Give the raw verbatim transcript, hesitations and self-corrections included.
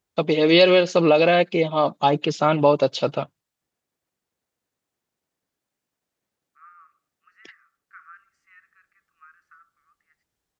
तो behaviour where सब लग रहा है कि हाँ भाई किसान बहुत अच्छा था।